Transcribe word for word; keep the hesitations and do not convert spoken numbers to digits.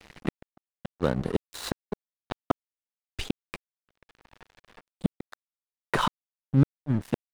England is peak. Men